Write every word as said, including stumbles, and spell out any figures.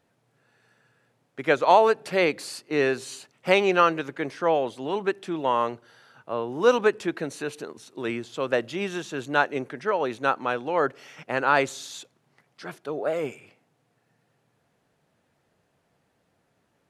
Because all it takes is hanging on to the controls a little bit too long, a little bit too consistently, so that Jesus is not in control. He's not my Lord, and I s- drift away.